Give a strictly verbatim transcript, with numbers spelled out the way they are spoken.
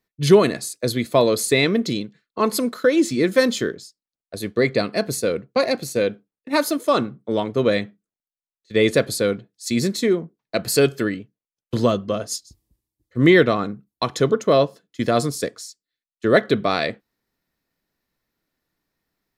Join us as we follow Sam and Dean on some crazy adventures, as we break down episode by episode and have some fun along the way. Today's episode, Season two, Episode three, Bloodlust. Premiered on October twelfth, two thousand six. Directed by